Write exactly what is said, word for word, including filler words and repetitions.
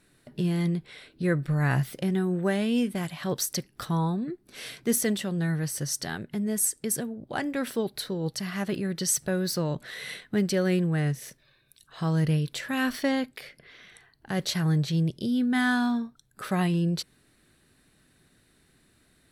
in your breath in a way that helps to calm the central nervous system. And this is a wonderful tool to have at your disposal when dealing with holiday traffic, a challenging email, crying.